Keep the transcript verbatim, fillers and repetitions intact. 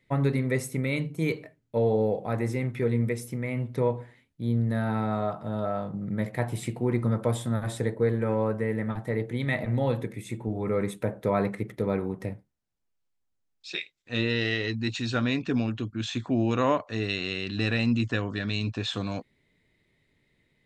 fondo di investimenti o ad esempio l'investimento in eh, eh, mercati sicuri come possono essere quello delle materie prime è molto più sicuro rispetto alle criptovalute. Sì, è decisamente molto più sicuro e le rendite ovviamente sono